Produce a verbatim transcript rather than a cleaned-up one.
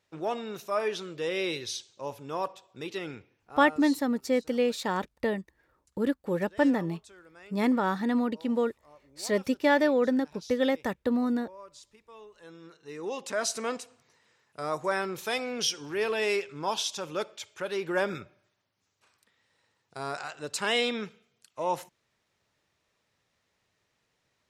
Apartment സമുച്ചയത്തിലെ sharp turn ഒരു കുഴപ്പം തന്നെ. ഞാൻ വാഹനമോടിക്കുമ്പോൾ ശ്രദ്ധിക്കാതെ ഓടുന്ന കുട്ടികളെ തട്ടുമോന്ന്.